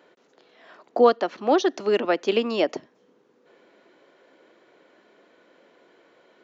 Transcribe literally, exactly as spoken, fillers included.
Котов может вырвать или нет?